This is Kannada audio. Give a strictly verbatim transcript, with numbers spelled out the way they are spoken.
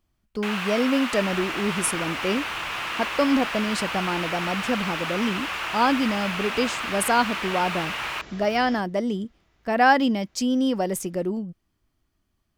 ಮತ್ತು ಎಲ್ವಿಂಗ್ಟನರು ಊಹಿಸುವಂತೆ, ಹತ್ತೊಂಬತ್ತನೇ ಶತಮಾನದ ಮಧ್ಯಭಾಗದಲ್ಲಿ ಆಗಿನ ಬ್ರಿಟಿಷ್ ವಸಾಹತುವಾದ ಗಯಾನಾದಲ್ಲಿ ಕರಾರಿನ ಚೀನೀ ವಲಸಿಗರು